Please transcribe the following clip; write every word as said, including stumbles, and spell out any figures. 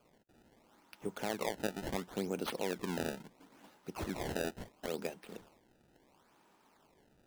You can't offer them something that is already known, Beatrice said arrogantly.